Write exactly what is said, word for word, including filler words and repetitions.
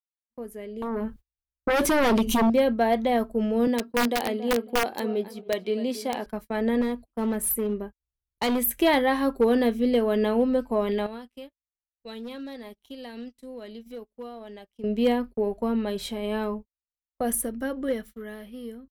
Alipozaliwa, wote walikimbia baada ya kumwona punda aliyekuwa amejibadilisha akafanana kama simba. Alisikia raha kuona vile wanaume kwa wanawake, wanyama na kila mtu walivyokuwa wanakimbia kuokoa maisha yao. Kwa sababu ya furaha hiyo,